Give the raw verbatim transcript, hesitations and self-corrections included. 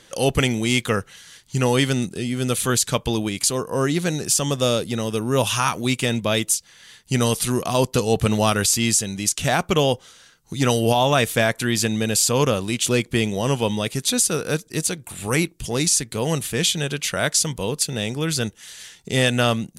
opening week or, you know, even even the first couple of weeks or or even some of the, you know, the real hot weekend bites, you know, throughout the open water season. These capital, you know, walleye factories in Minnesota, Leech Lake being one of them. Like, it's just a, a it's a great place to go and fish, and it attracts some boats and anglers. And and um,